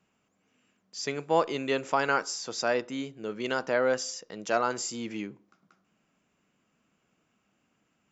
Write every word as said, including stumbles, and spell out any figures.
Singapore Indian Fine Arts Society Novena Terrace and Jalan Seaview